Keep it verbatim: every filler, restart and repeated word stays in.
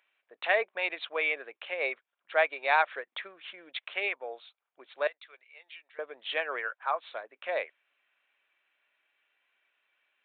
The tank made its way into the cave, dragging after it two huge cables, which led to an engine-driven generator outside the cave.